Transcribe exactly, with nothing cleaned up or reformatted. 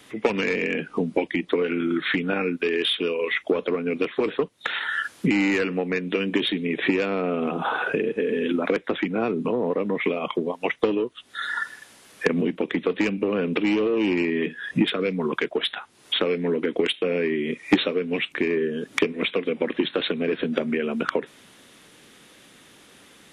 supone un poquito el final de esos cuatro años de esfuerzo y el momento en que se inicia eh, la recta final, ¿no? Ahora nos la jugamos todos en muy poquito tiempo en Río y, y sabemos lo que cuesta. Sabemos lo que cuesta y, y sabemos que, que nuestros deportistas se merecen también la mejor.